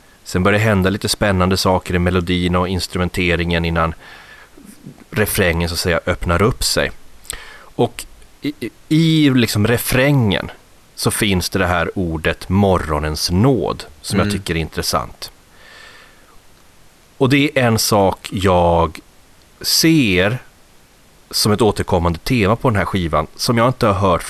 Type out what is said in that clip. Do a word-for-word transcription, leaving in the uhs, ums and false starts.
Sen börjar det hända lite spännande saker i melodin och instrumenteringen innan refrängen så att säga öppnar upp sig. Och i, i liksom refrängen så finns det det här ordet morgonens nåd som mm. jag tycker är intressant. Och det är en sak jag ser som ett återkommande tema på den här skivan som jag inte har hört